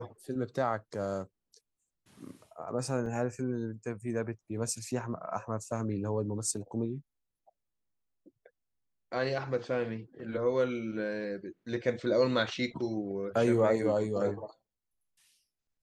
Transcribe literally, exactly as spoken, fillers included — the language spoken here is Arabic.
الفيلم بتاعك آه، مثلا هل الفيلم اللي انت فيه ده بت- بيمثل فيه أحم- احمد فهمي اللي هو الممثل الكوميدي؟ يعني احمد فهمي اللي هو ال- اللي كان في الاول مع شيكو ايوه وشماوي ايوه ايوه وبتاع. ايوه.